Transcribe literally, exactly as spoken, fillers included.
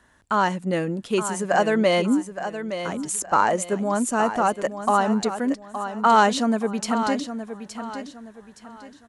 I have known cases of other men. I despise them once. I thought that I'm different. I shall never be tempted.